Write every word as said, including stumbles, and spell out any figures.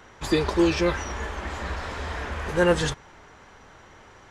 the enclosure, and then I've just